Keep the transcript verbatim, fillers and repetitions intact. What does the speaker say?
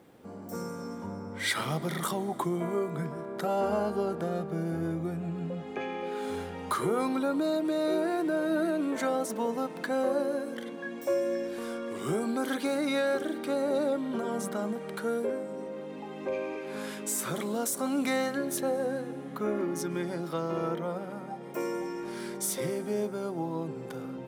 Жабырқау көңіл тағы да бүгін көңіліме менің жаз болып кір. Өмірге еркем назданып көр. Сырласқың келсе көзіме қара, себебі онда